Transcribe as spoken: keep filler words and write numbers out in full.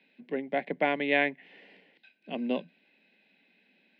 bring back Aubameyang. I'm not